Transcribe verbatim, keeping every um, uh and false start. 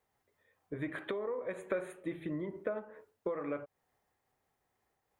Viktoro estas difinita por la